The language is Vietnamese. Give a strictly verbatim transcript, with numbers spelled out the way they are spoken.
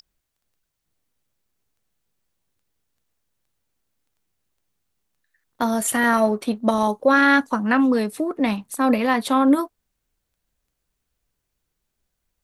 Ờ, xào thịt bò qua khoảng năm mười phút này, sau đấy là cho nước